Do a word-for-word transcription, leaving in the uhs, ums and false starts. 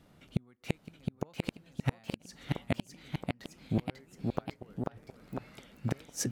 You were taking a book in his hands and words. This